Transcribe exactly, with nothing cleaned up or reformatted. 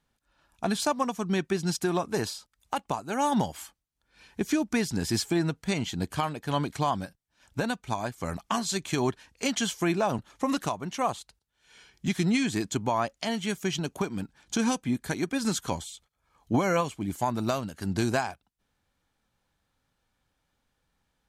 And if someone offered me a business deal like this, I'd bite their arm off. If your business is feeling the pinch in the current economic climate, then apply for an unsecured, interest-free loan from the Carbon Trust. You can use it to buy energy-efficient equipment to help you cut your business costs. Where else will you find a loan that can do that?